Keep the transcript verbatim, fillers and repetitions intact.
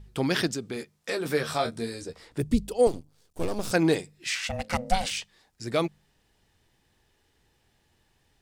תומך את זה באלף ואחד זה, ופתאום כל המחנה שמקדש, זה גם